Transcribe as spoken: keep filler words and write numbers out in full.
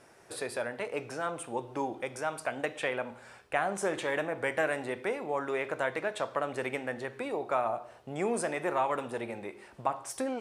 చేశారంటే ఎగ్జామ్స్ వద్దు, exams conduct చేయడం, క్యాన్సిల్ చేయడమే బెటర్ అని చెప్పి వాళ్ళు ఏకతాటిగా చెప్పడం జరిగిందని చెప్పి ఒక న్యూస్ అనేది రావడం జరిగింది. But still